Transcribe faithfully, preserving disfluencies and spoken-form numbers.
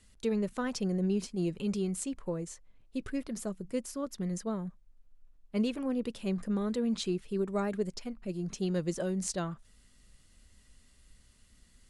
During the fighting and the mutiny of Indian sepoys, he proved himself a good swordsman as well. And even when he became commander-in-chief, he would ride with a tent-pegging team of his own staff.